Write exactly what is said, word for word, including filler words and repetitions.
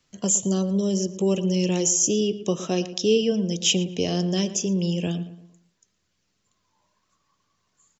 основной сборной России по хоккею на чемпионате мира?